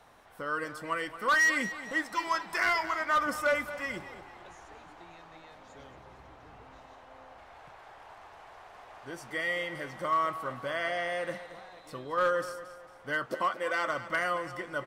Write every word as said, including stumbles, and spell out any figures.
Third and twenty-three. He's going down with another safety. A safety in the end zone. This game has gone from bad to worse. They're punting it out of bounds, getting a